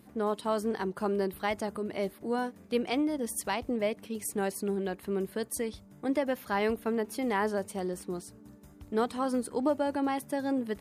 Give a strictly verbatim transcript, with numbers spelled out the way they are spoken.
Nordhausen am kommenden Freitag um elf Uhr, dem Ende des Zweiten Weltkriegs neunzehnhundertfünfundvierzig und der Befreiung vom Nationalsozialismus. Nordhausens Oberbürgermeisterin wird